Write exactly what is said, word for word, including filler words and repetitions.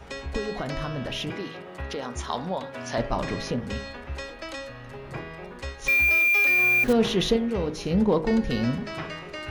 归还他们的失地，这样曹沫才保住性命。各氏深入秦国宫廷，